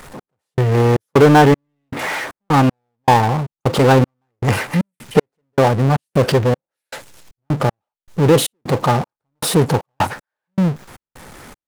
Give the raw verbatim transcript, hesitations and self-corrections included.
それなりに、あの、まあ、かけがえのない経験ではありましたけど、なんか、嬉しいとか、楽しいとか、